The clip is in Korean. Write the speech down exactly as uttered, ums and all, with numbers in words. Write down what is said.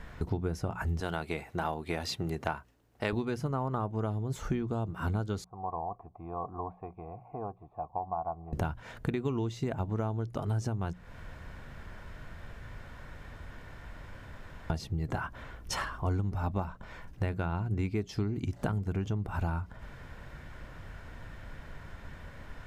애굽에서 안전하게 나오게 하십니다. 애굽에서 나온 아브라함은 소유가 많아졌으므로 드디어 롯에게 헤어지자고 말합니다. 그리고 롯이 아브라함을 떠나자마자 하십니다. 자, 얼른 봐봐. 내가 네게 줄 이 땅들을 좀 봐라.